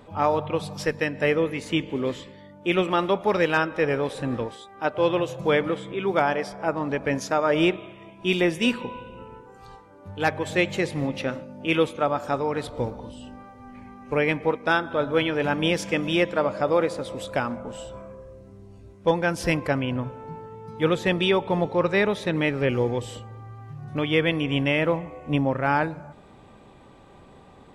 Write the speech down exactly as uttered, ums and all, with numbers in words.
a otros setenta y dos discípulos, y los mandó por delante de dos en dos, a todos los pueblos y lugares a donde pensaba ir, y les dijo: la cosecha es mucha, y los trabajadores pocos. Rueguen por tanto al dueño de la mies que envíe trabajadores a sus campos. Pónganse en camino, yo los envío como corderos en medio de lobos. No lleven ni dinero, ni morral,